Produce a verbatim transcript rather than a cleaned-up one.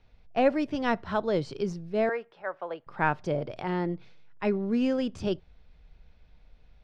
Everything I publish is very carefully crafted, and I really take